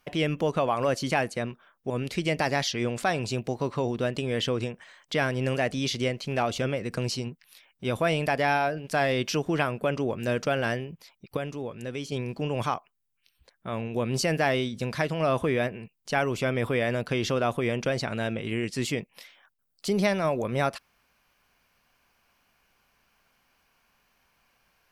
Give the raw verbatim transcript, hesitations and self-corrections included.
I P M 播客网络旗下的节目，我们推荐大家使用泛用型播客客户端订阅收听，这样您能在第一时间听到选美的更新。也欢迎大家在知乎上关注我们的专栏，关注我们的微信公众号。嗯，我们现在已经开通了会员，加入选美会员呢，可以收到会员专享的每日资讯。今天呢，我们要